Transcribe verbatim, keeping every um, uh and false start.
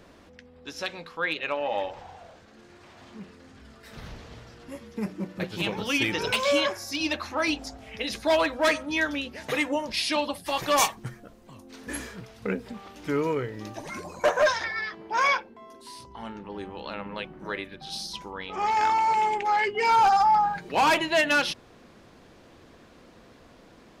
the second crate at all. I can't believe this. this. I can't see the crate, and it's probably right near me, but it won't show the fuck up. What are you doing? It's unbelievable, and I'm like ready to just scream right now. Oh my god! Why did that not? Sh